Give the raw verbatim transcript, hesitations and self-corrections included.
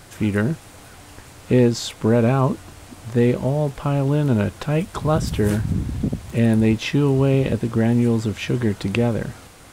feeder is spread out, they all pile in in a tight cluster and they chew away at the granules of sugar together.